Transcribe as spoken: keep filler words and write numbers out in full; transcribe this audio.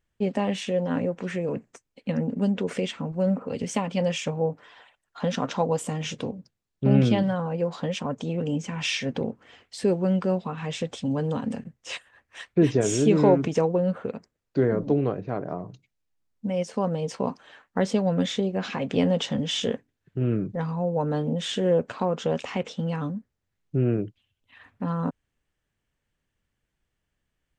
也但是呢，又不是有，嗯，温度非常温和，就夏天的时候很少超过三十度，冬天嗯，呢又很少低于零下十度，所以温哥华还是挺温暖的，这简直就是气候比较温和。对啊，嗯，冬暖夏凉。没错没错，而且我们是一个海边的城市，嗯然后我们是靠着太平洋。嗯